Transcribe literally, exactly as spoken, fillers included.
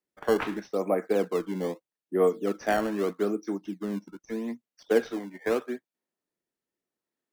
perfect and stuff like that, but you know, your your talent, your ability, what you bring to the team, especially when you're healthy,